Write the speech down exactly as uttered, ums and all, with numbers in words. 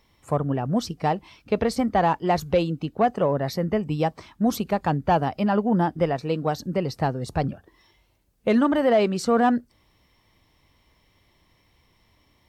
fórmula musical que presentará las veinticuatro horas del día música cantada en alguna de las lenguas del Estado español. El nombre de la emisora